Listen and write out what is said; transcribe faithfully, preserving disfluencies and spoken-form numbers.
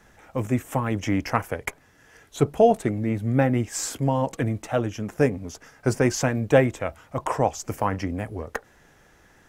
of the five G traffic, supporting these many smart and intelligent things as they send data across the five G network.